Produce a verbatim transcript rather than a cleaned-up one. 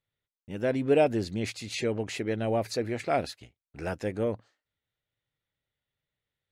nie daliby rady zmieścić się obok siebie na ławce wioślarskiej. Dlatego